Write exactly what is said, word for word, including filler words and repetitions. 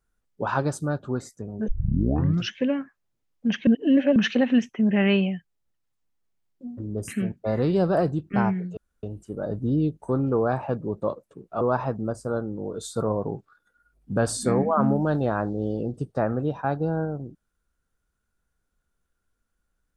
وحاجة اسمها تويستنج. بس المشكلة المشكلة اللي في المشكلة في الاستمرارية. الاستمرارية بقى دي بتاعتك امم انت بقى، دي كل واحد وطاقته، او واحد مثلا واصراره. بس هو امم عموما يعني انت بتعملي حاجة